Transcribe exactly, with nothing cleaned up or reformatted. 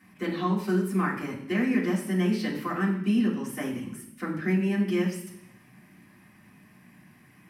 Then Whole Foods Market. They're your destination for unbeatable savings, from premium gifts